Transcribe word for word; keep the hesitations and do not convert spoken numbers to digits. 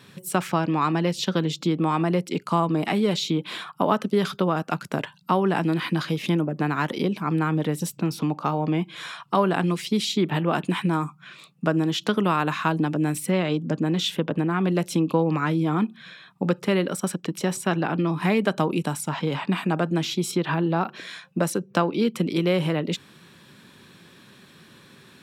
سفر، معاملات شغل جديد، معاملات إقامة، أي شيء أوقات بياخدوا وقت أكتر، أو لأنه نحن خايفين وبدنا نعرقل عم نعمل ريزيستنس ومقاومة، أو لأنه في شيء بهالوقت نحن بدنا نشتغلوا على حالنا، بدنا نساعد، بدنا نشفي، بدنا نعمل letting go معين، وبالتالي القصص بتتيسر لأنه هيدا توقيتها الصحيح. نحن بدنا شيء يصير هلأ، بس التوقيت الإلهي للإشي